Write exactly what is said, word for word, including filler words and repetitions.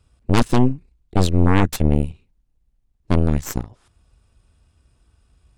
Nothing is more to me than myself.